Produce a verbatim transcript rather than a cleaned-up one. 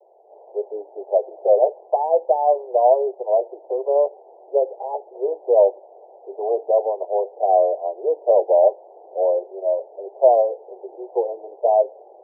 with these two puppy. So that's five thousand dollars in electric turbo. You guys ask yourself, is it worth doubling the horsepower on your Cobalt, or, you know, in a car with the equal engine size?